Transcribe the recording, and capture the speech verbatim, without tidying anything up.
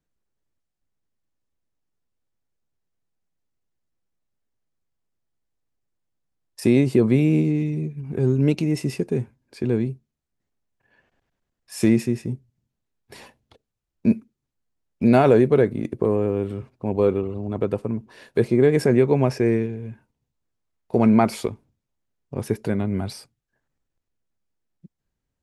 Sí, yo vi el Mickey diecisiete, sí lo vi. Sí, sí, sí. N- No, lo vi por aquí, por, como por una plataforma. Pero es que creo que salió como hace, como en marzo, o se estrenó en marzo.